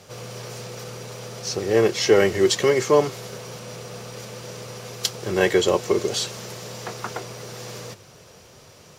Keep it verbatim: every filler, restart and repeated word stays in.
So again, it's showing who it's coming from, and there goes our progress.